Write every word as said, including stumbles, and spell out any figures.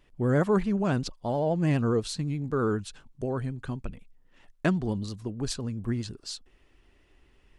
Wherever he went, all manner of singing birds bore him company, emblems of the whistling breezes.